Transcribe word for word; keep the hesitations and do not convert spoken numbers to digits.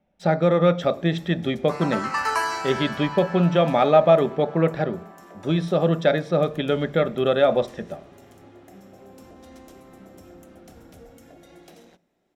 ସାଗରର ଛତିଶଟି ଦ୍ୱୀପକୁ ନେଇ ଏହି ଦ୍ୱୀପପୁଞ୍ଜ ମାଲାବାର ଉପକୂଳଠାରୁ ଦୁଇଶହରୁ ଚାରିଶହ କିଲୋମିଟର ଦୂରରେ ଅବସ୍ଥିତ।